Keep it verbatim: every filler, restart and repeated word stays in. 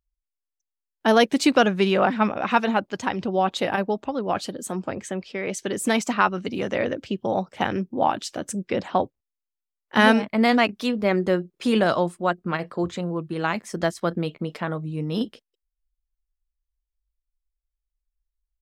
I like that you've got a video. I haven't, I haven't had the time to watch it. I will probably watch it at some point because I'm curious, but it's nice to have a video there that people can watch. That's a good help. Um, yeah, and then I give them the pillar of what my coaching would be like. So that's what makes me kind of unique.